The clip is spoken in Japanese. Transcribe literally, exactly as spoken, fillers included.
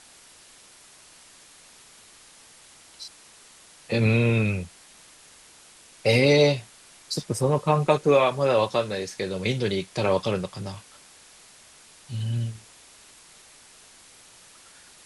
うーん。ええ、ちょっとその感覚はまだわかんないですけども、インドに行ったらわかるのかな。うーん。